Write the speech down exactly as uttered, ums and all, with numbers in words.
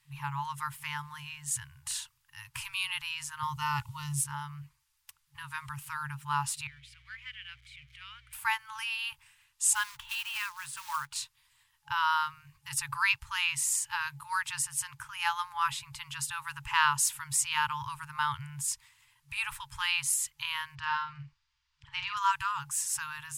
we had all of our families and uh, communities and all that, was um, November third of last year. So we're headed up to dog-friendly Suncadia Resort. Um, it's a great place, uh, gorgeous. It's in Cle Elum, Washington, just over the pass from Seattle, over the mountains. Beautiful place, and um, they do allow dogs, so it is